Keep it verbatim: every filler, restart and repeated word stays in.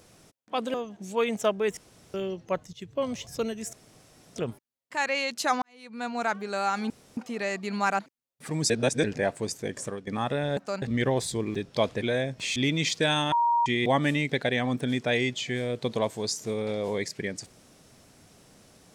Adresa voința băieții să participăm și să ne distrăm. Care e cea mai memorabilă amintire din maraton? Frumusețea a fost extraordinară, mirosul de toatele și liniștea și oamenii pe care i-am întâlnit aici, totul a fost o experiență.